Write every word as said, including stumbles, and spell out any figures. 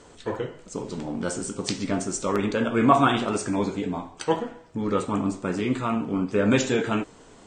Okay. So, so das ist im Prinzip die ganze Story hinterher. Aber wir machen eigentlich alles genauso wie immer. Okay. Nur, dass man uns bei sehen kann. Und wer möchte, kann